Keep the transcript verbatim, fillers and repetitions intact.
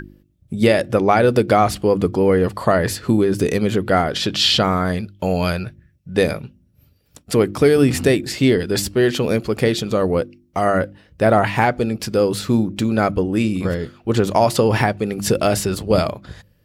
Yet the light of the gospel of the glory of Christ, who is the image of God, should shine on them. So it clearly states here the spiritual implications are what are that are happening to those who do not believe, right. which is also happening to us as well.